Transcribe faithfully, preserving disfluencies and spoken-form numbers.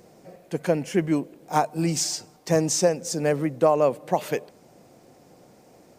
to contribute at least ten cents in every dollar of profit